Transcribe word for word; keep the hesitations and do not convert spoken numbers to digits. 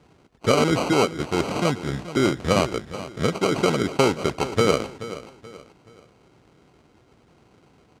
Time is short if there's something big happening, and that's why some of these folks are prepared.